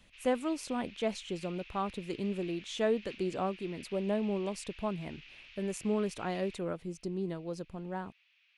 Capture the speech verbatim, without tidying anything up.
Several slight gestures on the part of the invalid showed that these arguments were no more lost upon him than the smallest iota of his demeanour was upon Ralph.